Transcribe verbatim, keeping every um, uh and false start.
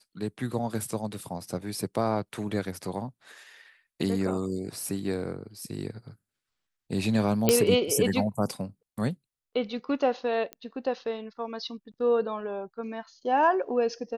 les plus grands restaurants de France. T'as vu, c'est pas tous les restaurants. Et D'accord. euh, c'est euh, c'est euh, et généralement Et, c'est des c'est et, et des du, grands patrons. Oui. et du coup, t'as fait, du coup, t'as fait une formation plutôt dans le commercial ou est-ce que t'as